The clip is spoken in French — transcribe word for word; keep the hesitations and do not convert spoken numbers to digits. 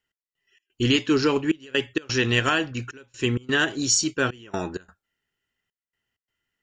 Il est aujourd'hui directeur général du club féminin Issy Paris Hand.